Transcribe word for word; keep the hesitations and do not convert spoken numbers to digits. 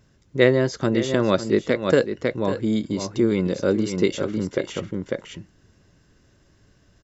Daniel's condition was detected while he is still in the early stages of infection.